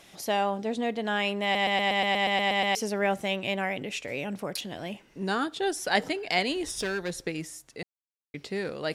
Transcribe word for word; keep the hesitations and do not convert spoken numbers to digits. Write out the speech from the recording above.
So there's no denying that this is a real thing in our industry, unfortunately. Not just, I think any service-based industry too. Like